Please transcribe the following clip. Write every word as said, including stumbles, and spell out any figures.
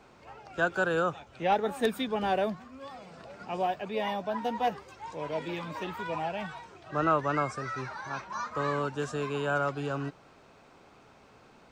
क्या कर रहे हो यार? बस सेल्फी बना रहा हूँ। अब अभी आए हैं बंधन पर और अभी हम सेल्फी बना रहे हैं। बनाओ बनाओ सेल्फी। तो जैसे कि यार अभी हम